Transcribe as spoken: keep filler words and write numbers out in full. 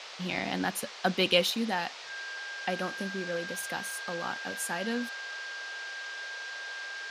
here, and that's a big issue that I don't think we really discuss a lot outside of